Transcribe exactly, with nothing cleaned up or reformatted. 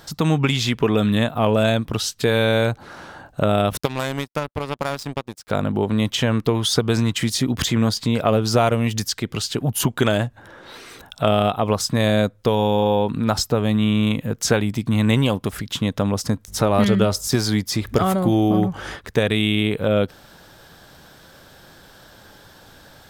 se tomu blíží podle mě, ale prostě v tomhle je mi ta proza právě sympatická, nebo v něčem tou sebezničující upřímností, ale zároveň vždycky prostě ucukne a vlastně to nastavení celé té knihy není autofikční, je tam vlastně celá hmm. řada scizujících prvků, ano, ano. který